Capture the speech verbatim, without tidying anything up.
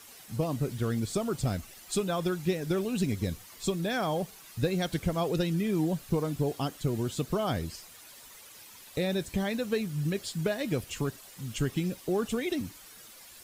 bump during the summertime. So now they're they're losing again. So now they have to come out with a new quote-unquote October surprise. And it's kind of a mixed bag of trick, tricking or treating.